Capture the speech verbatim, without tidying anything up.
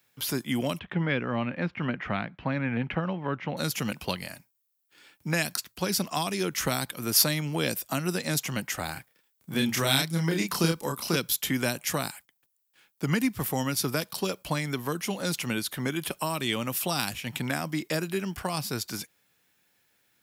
that you want to commit are on an instrument track, plan an internal virtual instrument plugin. Next, place an audio track of the same width under the instrument track, then drag the MIDI clip or clips to that track. The MIDI performance of that clip playing the virtual instrument is committed to audio in a flash and can now be edited and processed as